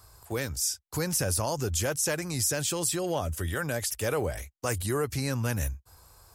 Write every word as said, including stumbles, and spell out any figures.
Quince. Quince has all the jet-setting essentials you'll want for your next getaway, like European linen,